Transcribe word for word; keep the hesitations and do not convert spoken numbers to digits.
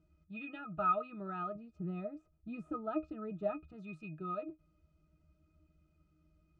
You do not bow your morality to theirs. You select and reject as you see good.